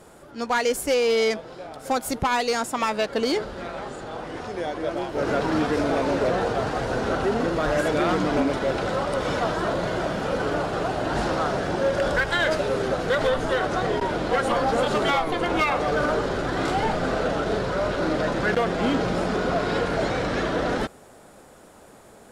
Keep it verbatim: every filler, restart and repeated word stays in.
Nous allons laisser Fonti parler ensemble avec lui.